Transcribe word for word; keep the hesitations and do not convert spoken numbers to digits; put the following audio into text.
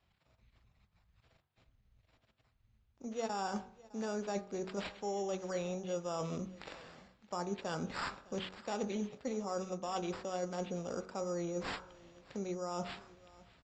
Yeah, no, exactly. It's the full like range of um, body temps, which has got to be pretty hard on the body. So I imagine the recovery is can be rough.